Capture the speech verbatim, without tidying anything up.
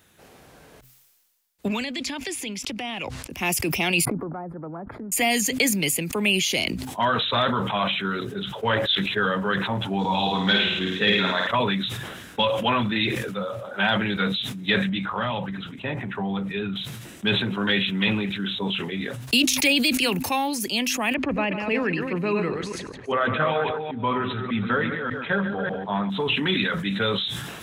One of the toughest things to battle, the Pasco County Supervisor of Elections says, is misinformation. Our cyber posture is, is quite secure. I'm very comfortable with all the measures we've taken and my colleagues. But one of the, the an avenue that's yet to be corralled because we can't control it is misinformation, mainly through social media. Each day they field calls and try to provide clarity for voters. What I tell voters is be very careful on social media because